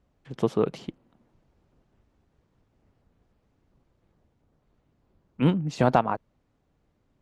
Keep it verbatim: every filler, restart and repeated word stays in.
做所有题。嗯，你喜欢打麻